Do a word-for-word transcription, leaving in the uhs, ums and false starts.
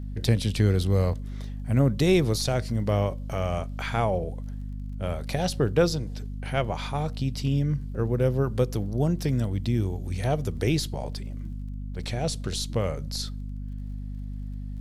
attention to it as well. I know Dave was talking about uh, how uh, Casper doesn't have a hockey team or whatever, but the one thing that we do, we have the baseball team, the Casper Spuds.